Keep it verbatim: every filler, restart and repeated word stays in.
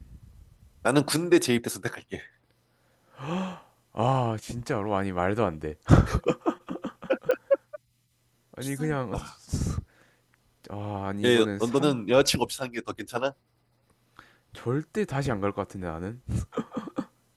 나는 군대 재입대 선택할게. 아 진짜로? 아니 말도 안 돼. 아니 그냥 아 아니 예, 이거는 너, 산 너는 여자친구 없이 사는 게 더 괜찮아? 절대 다시 안 갈 것 같은데 나는.